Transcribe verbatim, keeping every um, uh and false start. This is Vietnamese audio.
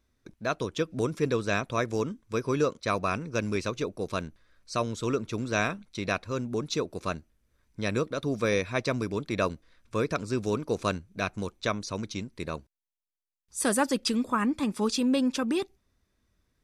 đã tổ chức bốn phiên đấu giá thoái vốn với khối lượng chào bán gần mười sáu triệu cổ phần, song số lượng trúng giá chỉ đạt hơn bốn triệu cổ phần. Nhà nước đã thu về hai trăm mười bốn tỷ đồng, với thặng dư vốn cổ phần đạt một trăm sáu mươi chín tỷ đồng. Sở Giao dịch Chứng khoán Thành phố Hồ Chí Minh cho biết,